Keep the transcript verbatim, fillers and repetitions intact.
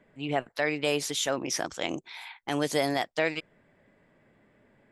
You have thirty days to show me something. And within that thirty